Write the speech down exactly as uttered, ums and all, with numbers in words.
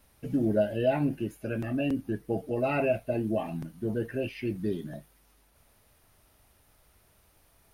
La verdura è anche estremamente popolare a Taiwan, dove cresce bene.